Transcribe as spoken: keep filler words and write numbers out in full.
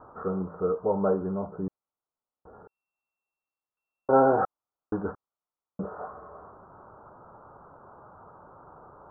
friends for, well, maybe not a year. Uh,